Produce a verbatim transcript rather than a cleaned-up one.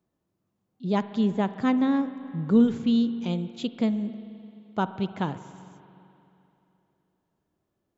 Yakizakana, Kulfi and Chicken Paprikas.